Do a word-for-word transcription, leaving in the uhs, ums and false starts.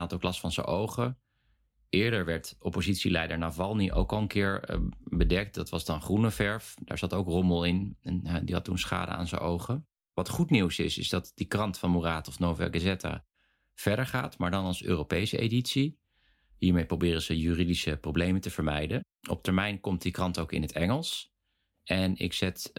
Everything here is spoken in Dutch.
had ook last van zijn ogen. Eerder werd oppositieleider Navalny ook al een keer uh, bedekt. Dat was dan groene verf. Daar zat ook rommel in. En uh, die had toen schade aan zijn ogen. Wat goed nieuws is, is dat die krant van Muratov, Novaya Gazeta, verder gaat, maar dan als Europese editie. Hiermee proberen ze juridische problemen te vermijden. Op termijn komt die krant ook in het Engels. En ik zet